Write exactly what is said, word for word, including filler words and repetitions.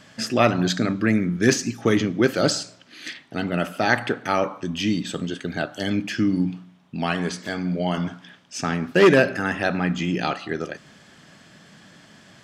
slide, I'm just going to bring this equation with us, and I'm going to factor out the g. So I'm just going to have m two minus m one sine theta, and I have my g out here that I